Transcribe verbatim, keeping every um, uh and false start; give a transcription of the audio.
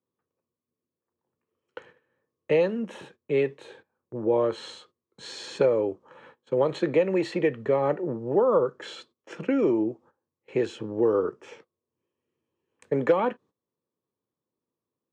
And it was so. So once again, we see that God works through His Word. And God